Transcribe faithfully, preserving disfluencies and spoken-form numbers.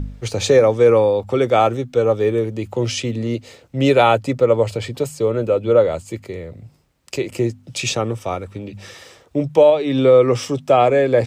questa sera, ovvero collegarvi per avere dei consigli mirati per la vostra situazione da due ragazzi che, che, che ci sanno fare, quindi un po' il, lo sfruttare